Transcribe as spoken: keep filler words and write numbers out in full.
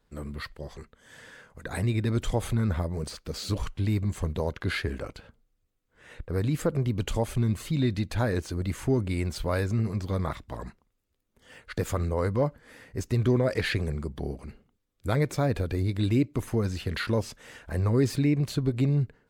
besprochen. Und einige der Betroffenen haben uns das Suchtleben von dort geschildert. Dabei lieferten die Betroffenen viele Details über die Vorgehensweisen unserer Nachbarn. Stefan Neuber ist in Donaueschingen geboren. Lange Zeit hat er hier gelebt, bevor er sich entschloss, ein neues Leben zu beginnen